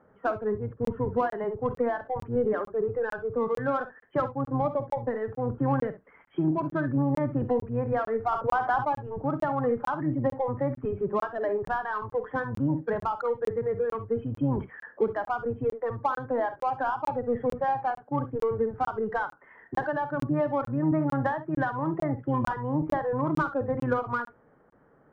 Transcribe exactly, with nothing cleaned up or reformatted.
s-au trezit cu șuvoaiele în curte, iar pompierii au sărit în ajutorul lor și au pus motopompele în funcțiune. Și în cursul dimineții, pompierii au evacuat apa din curtea unei fabrici de confecții situate la intrarea în Focșan dinspre Bacău pe D N doi optzeci și cinci. Curtea fabricii este în pantă, iar toată apa de pe șosea s-a scurs inund în fabrica. Dacă la Câmpie vorbim de inundații la munte, în schimb Aninți, iar în urma căderilor masive